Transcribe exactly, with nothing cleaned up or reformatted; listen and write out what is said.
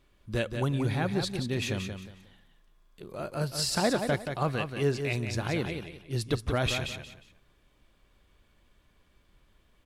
that, that when you have, you have this condition, condition a, a side effect of it is anxiety, is depression.